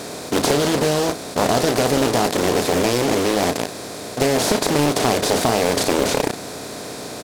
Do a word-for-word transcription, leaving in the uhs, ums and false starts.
utility bill, or other government document with your name and new address. There are six main types of fire extinguisher.